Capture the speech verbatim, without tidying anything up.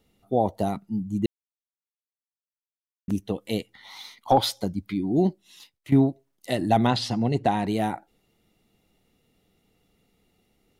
quota di debito è, costa di più, più eh, la massa monetaria